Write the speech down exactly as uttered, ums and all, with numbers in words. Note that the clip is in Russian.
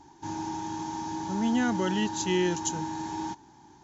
у меня болит сердце